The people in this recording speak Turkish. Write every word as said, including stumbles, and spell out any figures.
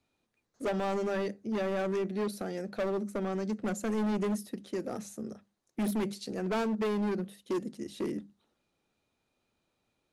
Zamanını ayarlayabiliyorsan, yani kalabalık zamana gitmezsen en iyi deniz Türkiye'de aslında. Yüzmek için. Yani ben beğeniyorum Türkiye'deki şeyi.